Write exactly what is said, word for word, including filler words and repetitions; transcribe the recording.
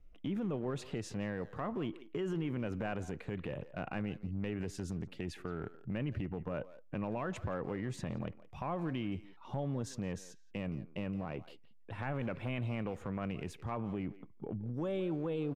even the worst case scenario probably isn't even as bad as it could get. Uh, I mean, maybe this isn't the case for many people, but in a large part, what you're saying, like poverty, homelessness, and and like having to panhandle for money is probably way, way,